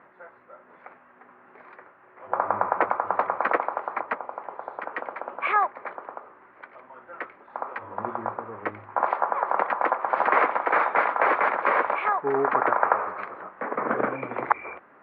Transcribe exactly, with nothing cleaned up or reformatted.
Help! Help!